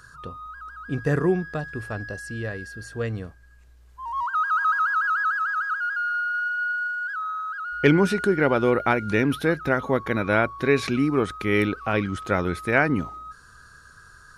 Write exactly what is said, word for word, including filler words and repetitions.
interrumpa tu fantasía y su sueño. El músico y grabador Art Dempster trajo a Canadá tres libros que él ha ilustrado este año.